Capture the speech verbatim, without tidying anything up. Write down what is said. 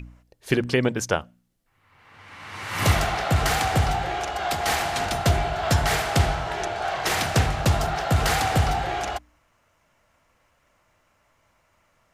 Philipp Clement ist da.